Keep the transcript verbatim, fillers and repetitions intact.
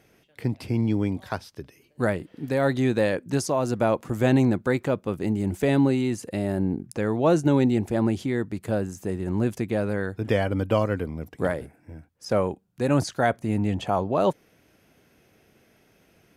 continuing custody. Right. They argue that this law is about preventing the breakup of Indian families, and there was no Indian family here because they didn't live together. The dad and the daughter didn't live together. Right. Yeah. So they don't scrap the Indian child welfare.